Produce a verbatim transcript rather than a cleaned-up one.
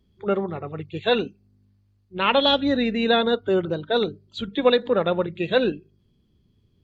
விழிப்புணர்வு நடவடிக்கைகள், நாடளாவிய ரீதியிலான தேடுதல்கள், சுற்றி வளைப்பு நடவடிக்கைகள்,